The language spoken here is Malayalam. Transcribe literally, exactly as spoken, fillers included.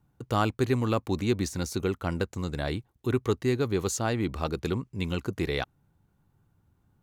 താൽപ്പര്യമുള്ള പുതിയ ബിസിനസ്സുകൾ കണ്ടെത്തുന്നതിനായി ഒരു പ്രത്യേക വ്യവസായ വിഭാഗത്തിലും നിങ്ങൾക്ക് തിരയാം.